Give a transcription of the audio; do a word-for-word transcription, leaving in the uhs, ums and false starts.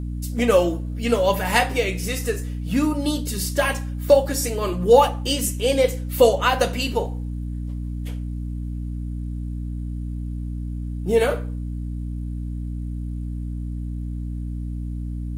you know, you know, of a happier existence, you need to start focusing on what is in it for other people. You know?